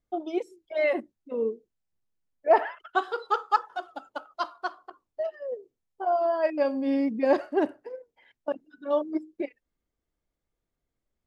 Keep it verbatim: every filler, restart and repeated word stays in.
Não me esqueço. Ai, amiga, mas eu não me esqueço.